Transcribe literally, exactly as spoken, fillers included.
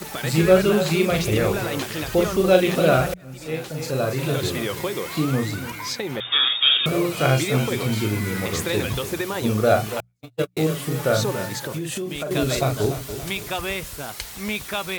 जिबाजौ जि मायथाइयाव पर्तुगालिफोरा मोनसे ओनसोलारि लोगो टिम'जी जाहाजनि दिहुनगिरिनि मददखौ खुंग्रा बिजापुर सुल्तान इउसुफ आदिल शाहखौ